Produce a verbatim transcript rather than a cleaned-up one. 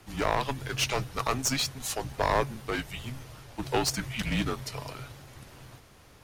Jahren entstanden Ansichten von Baden bei Wien und aus dem Hilenental.